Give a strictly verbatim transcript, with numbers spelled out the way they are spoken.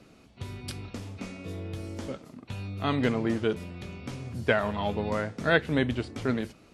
But I'm gonna leave it down all the way. Or actually maybe just turn the